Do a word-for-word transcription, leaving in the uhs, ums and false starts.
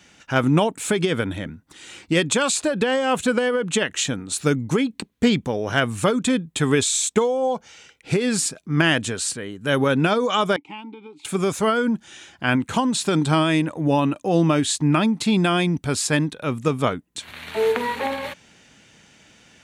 have not forgiven him. Yet just a day after their objections, the Greek people have voted to restore his majesty. There were no other candidates for the throne, and Constantine won almost ninety-nine percent of the vote.